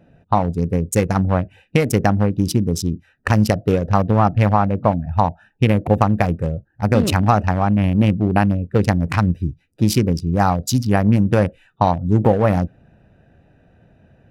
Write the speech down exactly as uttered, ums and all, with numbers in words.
吼、哦，有一个座谈会，迄、那个座谈会其实就是牵涉到头拄仔佩花咧讲的吼，迄、那个国防改革，啊，佮强化台湾的内部咱的各项的抗体，其实就是要积极来面对，吼、哦，如果未来。